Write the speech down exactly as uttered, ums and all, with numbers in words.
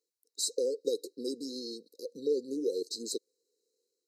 uh, like maybe more new wave to use it.